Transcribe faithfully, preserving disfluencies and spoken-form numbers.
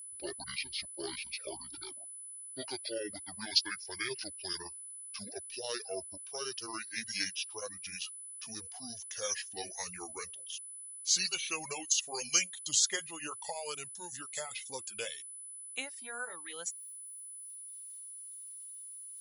properties and surprises harder than ever. Book a call with the Real Estate Financial Planner to apply our proprietary eighty-eight strategies to improve cash flow on your rentals. See the show notes for a link to schedule your call and improve your cash flow today. If you're a real estate